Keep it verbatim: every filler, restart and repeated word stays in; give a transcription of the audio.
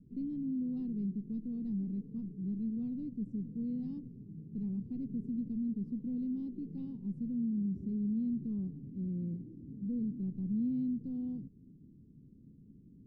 tengan un lugar veinticuatro horas de resguardo y que se pueda trabajar específicamente su problemática, hacer un seguimiento eh, del tratamiento.